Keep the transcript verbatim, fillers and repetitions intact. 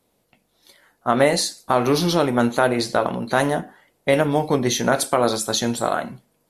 A més, els usos alimentaris de la muntanya eren molt condicionats per les estacions de l'any.